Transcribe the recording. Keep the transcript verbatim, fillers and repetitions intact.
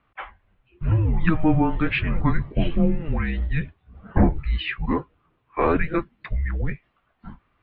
Umunyamabanga Nshingwabikorwa w'Umurenge wa Bwishyura hari hatumiwe